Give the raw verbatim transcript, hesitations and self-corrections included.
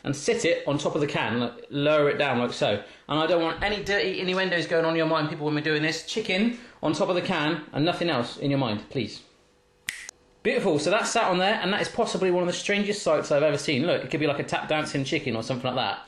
and sit it on top of the can, like, lower it down like so. And I don't want any dirty innuendos going on in your mind, people, when we're doing this. Chicken on top of the can and nothing else in your mind, please. Beautiful, so that's sat on there, and that is possibly one of the strangest sights I've ever seen. Look, it could be like a tap dancing chicken or something like that.